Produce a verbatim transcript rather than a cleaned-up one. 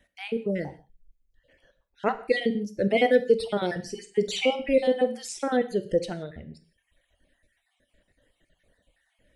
Amen. Hopkins, the man of the times, is the champion of the signs of the times.